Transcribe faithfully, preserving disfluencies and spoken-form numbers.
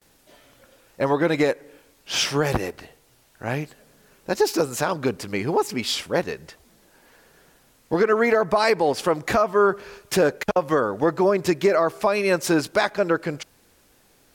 And we're going to get shredded, right? That just doesn't sound good to me. Who wants to be shredded? We're going to read our Bibles from cover to cover. We're going to get our finances back under control.